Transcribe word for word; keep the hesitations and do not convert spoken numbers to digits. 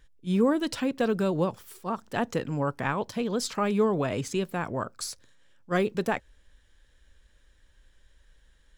you're the type that'll go, well, fuck, that didn't work out. Hey, let's try your way. See if that works. Right? But that